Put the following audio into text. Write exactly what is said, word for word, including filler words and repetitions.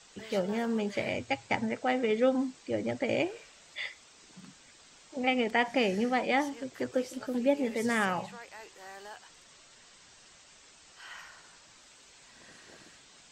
kiểu như mình sẽ chắc chắn sẽ quay về room kiểu như thế. Nghe người ta kể như vậy á, chứ tôi cũng không biết như thế nào.